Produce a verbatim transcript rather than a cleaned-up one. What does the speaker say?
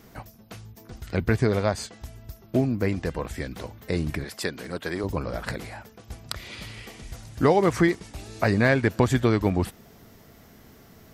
No. El precio del gas, un veinte por ciento e increciendo, y no te digo con lo de Argelia. Luego me fui a llenar el depósito de combustible